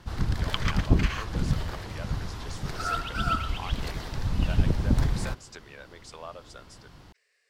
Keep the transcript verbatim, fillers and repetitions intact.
don't have a purpose of putting together. It's just for the sake of talking. That, that makes sense to me. That makes a lot of sense to me.